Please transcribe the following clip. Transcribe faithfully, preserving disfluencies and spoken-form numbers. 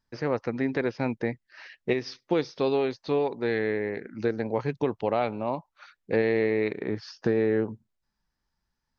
parece bastante interesante es pues todo esto de, del lenguaje corporal, ¿no? Eh, este,